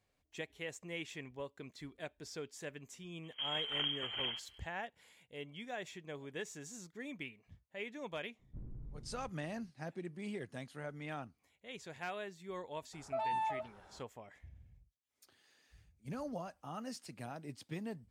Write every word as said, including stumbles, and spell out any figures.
JetCast Nation, welcome to episode seventeen. I am your host, Pat, and you guys should know who this is. This is Green Bean. How you doing, buddy? What's up, man? Happy to be here. Thanks for having me on. Hey, so how has your off-season been treating you so far? You know what? Honest to God, it's been a